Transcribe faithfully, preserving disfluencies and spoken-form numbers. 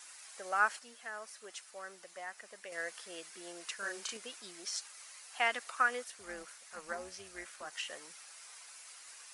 The lofty house which formed the back of the barricade being turned to the east had upon its roof a rosy reflection.